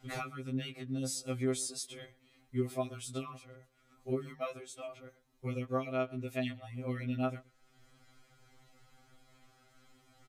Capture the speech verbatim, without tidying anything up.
Cover the nakedness of your sister, your father's daughter, or your mother's daughter, whether brought up in the family or in another.